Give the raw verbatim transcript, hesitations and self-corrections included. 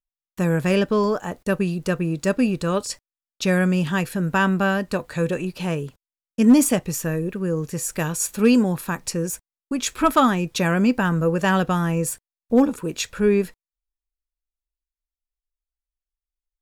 They're available at w w w dot jeremy dash bamber dot co dot u k. In this episode, we'll discuss three more factors which provide Jeremy Bamber with alibis, all of which prove